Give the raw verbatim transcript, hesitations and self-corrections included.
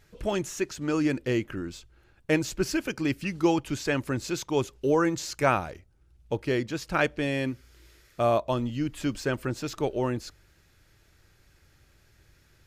one point six million acres. And specifically, if you go to San Francisco's Orange Sky, okay, just type in uh, on YouTube San Francisco Orange